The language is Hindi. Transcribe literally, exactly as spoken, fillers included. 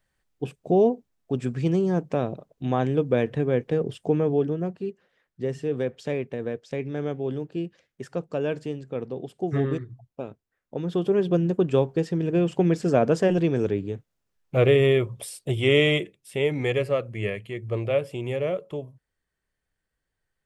उसको कुछ भी नहीं आता। मान लो बैठे बैठे उसको मैं बोलूँ ना कि जैसे वेबसाइट है, वेबसाइट में मैं बोलूँ कि इसका कलर चेंज कर दो, उसको वो भी हम्म। नहीं आता। और मैं सोच रहा हूँ इस बंदे को जॉब कैसे मिल गई, उसको मेरे से ज्यादा सैलरी मिल रही है। अरे ये सेम मेरे साथ भी है कि एक बंदा है, सीनियर है, तो